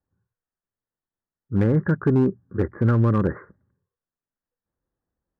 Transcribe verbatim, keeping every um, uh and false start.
明確に別のものです。